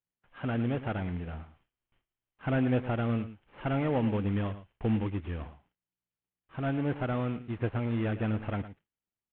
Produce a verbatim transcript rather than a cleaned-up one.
하나님의 사랑입니다. 하나님의 사랑은 사랑의 원본이며 본복이지요. 하나님의 사랑은 이 세상이 이야기하는 사랑